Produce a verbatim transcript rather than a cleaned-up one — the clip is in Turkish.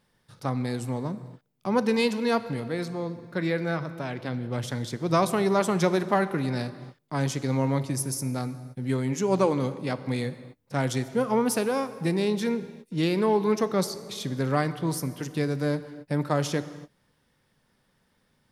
tam mezun olan. Ama deneyici bunu yapmıyor. Beyzbol kariyerine hatta erken bir başlangıç yapıyor. Daha sonra yıllar sonra Jabari Parker yine aynı şekilde Mormon Kilisesi'nden bir oyuncu. O da onu yapmayı tercih etmiyor. Ama mesela deneyicinin yeğeni olduğunu çok az kişi bilir. Ryan Toulson Türkiye'de de hem Karşıyaka